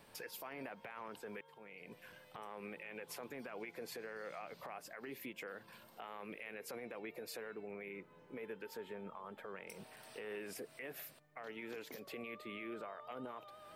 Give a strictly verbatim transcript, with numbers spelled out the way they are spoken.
It's finding that balance in between, um, and it's something that we consider uh, across every feature, um, and it's something that we considered when we made the decision on Terrain, is if our users continue to use our unopt